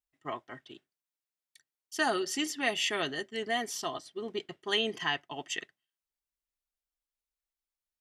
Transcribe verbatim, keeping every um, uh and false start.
property. So, since we are sure that the lens source will be a plane type object,